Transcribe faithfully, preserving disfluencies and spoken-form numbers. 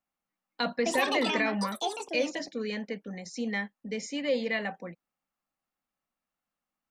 A pesar del trauma, esta estudiante tunecina decide ir a la policía.